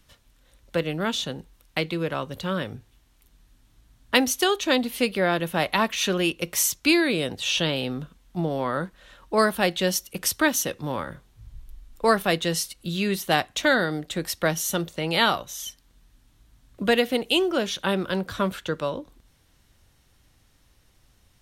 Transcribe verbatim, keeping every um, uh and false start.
But in Russian, I do it all the time. I'm still trying to figure out if I actually experience shame more, or if I just express it more, or if I just use that term to express something else. But if in English I'm uncomfortable,